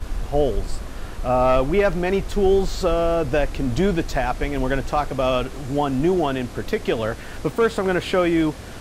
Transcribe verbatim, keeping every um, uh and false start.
holes. Uh, we have many tools uh, that can do the tapping, and we're going to talk about one new one in particular. But first I'm going to show you